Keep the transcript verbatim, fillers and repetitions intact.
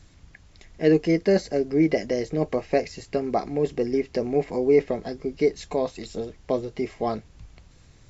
educators agree that there is no perfect system but most believe the move away from aggregate scores is A positive one